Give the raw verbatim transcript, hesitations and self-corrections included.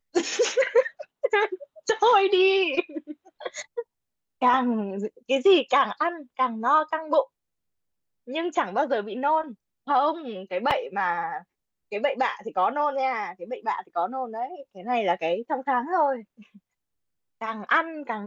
Thôi đi. Càng cái gì càng ăn càng no căng bụng, nhưng chẳng bao giờ bị nôn. Không, cái bậy mà cái bậy bạ thì có nôn nha, cái bậy bạ thì có nôn đấy, cái này là cái trong sáng thôi. Càng ăn càng